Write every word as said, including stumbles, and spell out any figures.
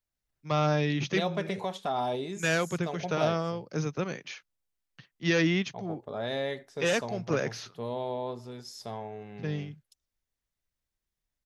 Mas tem. Neopentecostais Neopentecostal, exatamente. E aí, tipo. São complexas, é são complexo. São.